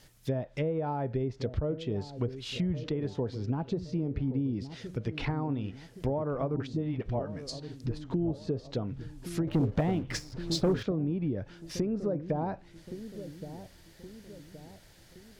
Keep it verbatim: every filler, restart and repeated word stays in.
that A I-based approaches with huge data sources, not just C M P Ds, but the county, broader other city departments, the school system, freaking banks, social media, things like that,